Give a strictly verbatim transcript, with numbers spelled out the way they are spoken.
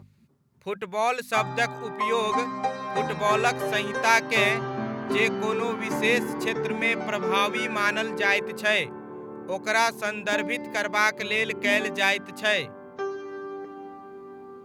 Football शब्दक उपयोग फुटबॉलक संहिताकेँ, जे कोनो विशेष क्षेत्रमे प्रभावी मानल जाइत छै, ओकरा सन्दर्भित करबाक लेल कयल जाइत छै।